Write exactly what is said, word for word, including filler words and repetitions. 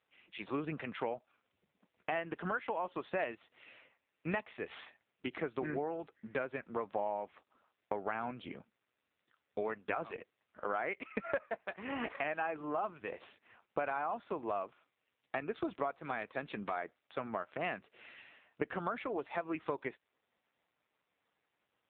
She's losing control. And the commercial also says nexus, because the mm. world doesn't revolve around you. Or does it? Right? And I love this. But I also love, and this was brought to my attention by some of our fans, the commercial was heavily focused